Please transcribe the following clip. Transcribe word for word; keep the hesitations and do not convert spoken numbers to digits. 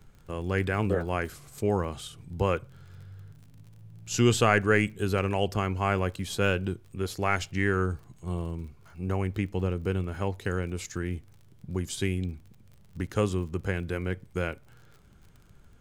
uh, lay down their yeah. life for us. But suicide rate is at an all-time high, like you said. This last year, um, knowing people that have been in the healthcare industry, we've seen, because of the pandemic, that